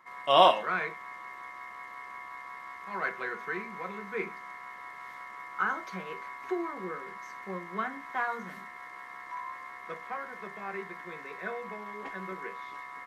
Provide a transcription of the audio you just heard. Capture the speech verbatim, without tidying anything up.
Oh. All right. All right, player three, what'll it be? I'll take four words for one thousand. The part of the body between the elbow and the wrist.